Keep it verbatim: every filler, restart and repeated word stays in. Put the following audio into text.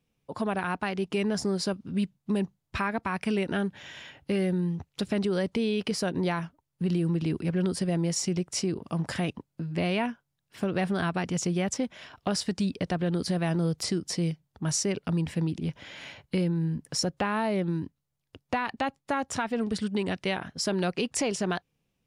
kommer der arbejde igen og sådan noget, så vi men pakker bare kalenderen. Øhm, så fandt jeg ud af, at det er ikke sådan, jeg vil leve mit liv. Jeg bliver nødt til at være mere selektiv omkring, hvad jeg for, hvad for noget arbejde jeg siger ja til, også fordi, at der bliver nødt til at være noget tid til mig selv og min familie. Øhm, så der, øhm, der, der, der træffede jeg nogle beslutninger der, som nok ikke talte så meget